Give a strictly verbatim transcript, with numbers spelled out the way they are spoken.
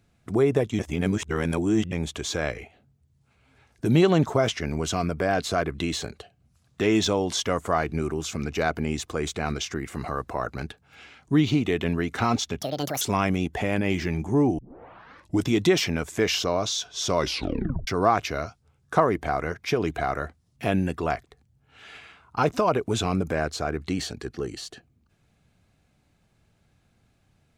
the way that you think Muster and the things to say. The meal in question was on the bad side of decent. Days-old stir-fried noodles from the Japanese place down the street from her apartment, reheated and reconstituted into a slimy Pan-Asian gruel, with the addition of fish sauce, soy sauce, sriracha, curry powder, chili powder, and neglect. I thought it was on the bad side of decent, at least.